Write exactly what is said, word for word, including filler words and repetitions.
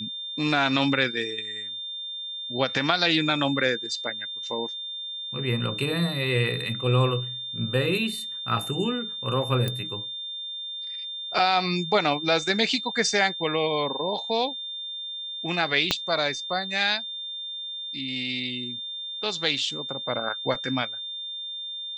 una nombre de Guatemala y una nombre de España, por favor. Muy bien, ¿lo quieren eh, en color beige, azul o rojo eléctrico? Am, bueno, las de México que sean color rojo, una beige para España y dos beige, otra para Guatemala.